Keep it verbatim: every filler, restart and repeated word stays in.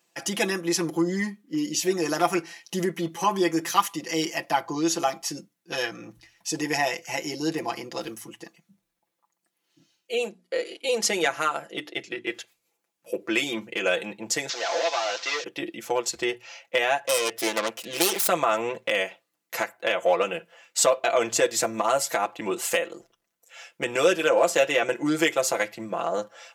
at de kan nemt ligesom ryge i, i svinget, eller i hvert fald, de vil blive påvirket kraftigt af, at der er gået så lang tid. Øhm, så det vil have, have ældet dem og ændret dem fuldstændig. En, en ting, jeg har et, et, et problem, eller en, en ting, som jeg overvejede det, det, i forhold til det, er, at når man læser mange af, af rollerne, så orienterer de sig meget skarpt imod faldet. Men noget af det, der også er, det er, at man udvikler sig rigtig meget.